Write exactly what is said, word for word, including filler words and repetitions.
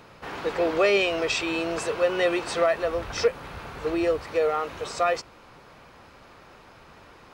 little weighing machines that, when they reach the right level, trip the wheel to go around precisely.